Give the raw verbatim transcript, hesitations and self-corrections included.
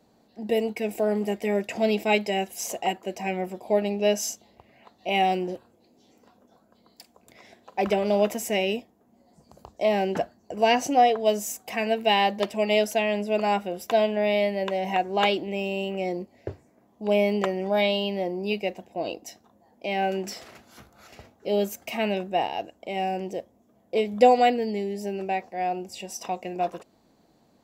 been confirmed that there are twenty-five deaths at the time of recording this, and I don't know what to say. And last night was kind of bad. The tornado sirens went off. It was thundering, and it had lightning and wind and rain, and you get the point. And it was kind of bad. And if, don't mind the news in the background. It's just talking about the